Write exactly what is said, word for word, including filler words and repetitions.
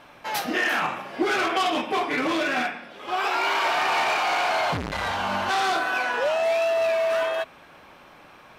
Now, where the motherfucking hood at?